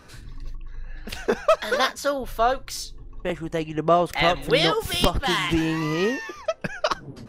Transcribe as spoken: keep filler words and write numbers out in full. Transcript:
And that's all, folks. Special thank you to Miles Clark for not fucking back. being here.